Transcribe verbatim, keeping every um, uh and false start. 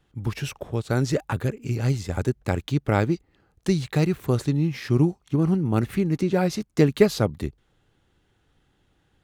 بہٕ چھس کھوژان ز اگر اے آٮٔی زیادٕ ترقی پراوِ تہٕ یہِ كرِ فٲصلہٕ نِنۍ شروع یمن ہُند منفی نتیجہٕ آسہِ تیلہِ كیاہ سپدِ ۔